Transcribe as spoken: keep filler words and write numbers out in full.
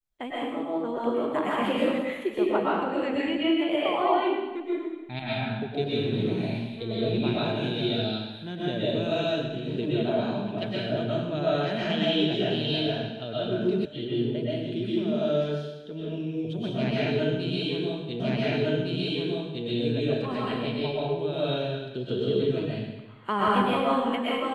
Đấy, tôi tôi hiện tại chỉ cần bấm chuông tôi biết thế thôi. À, ok mình hiểu rồi. Vậy là đối với bài đó thì ờ, nó đều có một điểm nào đó mà chắc là nó cũng ờ, khá là hay, với lại tôi nghĩ là ờ, nó đúng cái điều mình đang tìm kiếm ờ, trong cuộc sống hàng ngày á, anh nghĩ em không? Thì hàng ngày á, anh nghĩ em không? Thì như là có cách nào mà Phong cũng ờ, tự tự giới thiệu này. Ờ, em em vâng em vâng